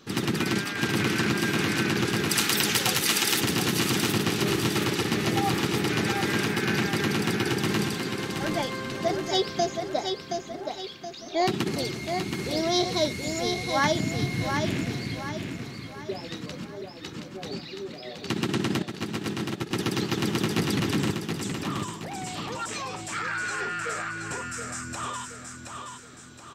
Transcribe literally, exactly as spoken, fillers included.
Take this and take this and take this. Good thing. Good thing. We hate C. Why C? Why C? Why C?